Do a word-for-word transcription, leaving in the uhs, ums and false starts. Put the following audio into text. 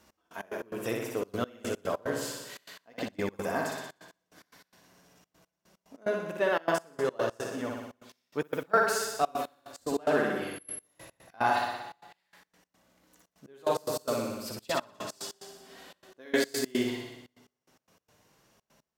I would think those millions of dollars, I could deal with that. Uh, but then I also realized that, you know, with the perks of celebrity, uh, there's also some, some challenges. There's the